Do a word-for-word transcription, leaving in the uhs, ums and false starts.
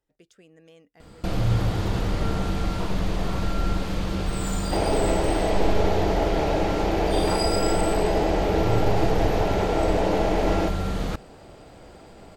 between the men and women.